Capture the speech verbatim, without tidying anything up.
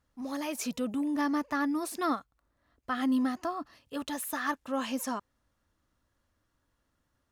मलाई छिटो डुङ्गामा तान्नुहोस् न, पानीमा त एउटा सार्क रहेछ।